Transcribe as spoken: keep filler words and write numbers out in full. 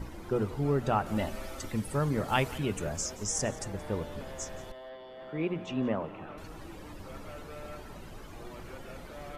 Go to hooer dot net to confirm your I P address is set to the Philippines. Create a Gmail account.